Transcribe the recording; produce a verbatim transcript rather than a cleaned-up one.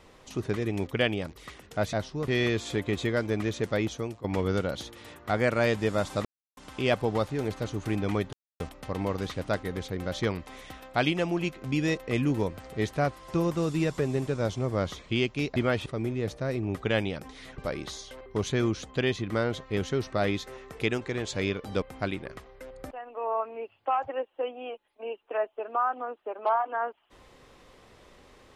suceder en Ucrania. As súas que chegan dende ese país son conmovedoras. A guerra é devastadora e a poboación está sufrindo moito por mor dese ataque, desa invasión. Alina Mulik vive en Lugo, está todo o día pendente das novas e é que a imaxe familia está en Ucrania, país. Os seus tres irmáns e os seus pais que non queren sair do Alina. Tengo mis padres allí, mis tres hermanos, hermanas.